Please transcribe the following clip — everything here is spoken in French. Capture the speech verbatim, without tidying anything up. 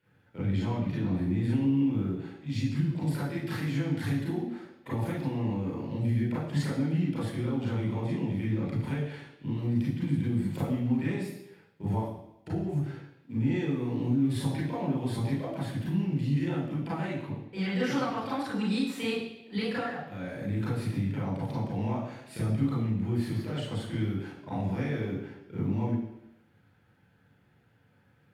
Les gens habitaient dans des maisons. Euh, j'ai pu constater très jeune, très tôt, qu'en fait, on ne vivait pas tous la même vie. Parce que là où j'avais grandi, on vivait à peu près, on était tous de familles modestes, voire pauvres, mais euh, on ne le sentait pas, on ne le ressentait pas, parce que tout le monde vivait un peu pareil, quoi. Et il y a deux choses importantes, ce que vous dites, c'est l'école. Euh, l'école, c'était hyper important pour moi. C'est un peu comme une bouée de sauvetage, parce que, en vrai, euh, moi,